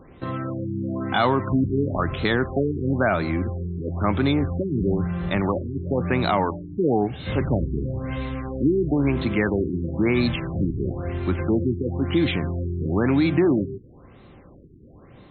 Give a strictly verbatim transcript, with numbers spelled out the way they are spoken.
Our people are cared for and valued, the company is stable, and we're accessing our full potential. We're bringing together engaged people with focused execution. When we do,